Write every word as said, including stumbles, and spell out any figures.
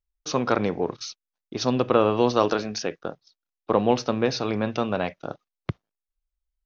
són carnívors i són depredadors d'altres insectes, però molts també s'alimenten de nèctar.